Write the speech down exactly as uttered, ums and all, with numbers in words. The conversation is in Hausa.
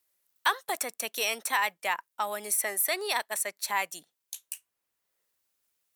An fatattaki 'yan ta'adda a wani sansani a ƙasar Chadi.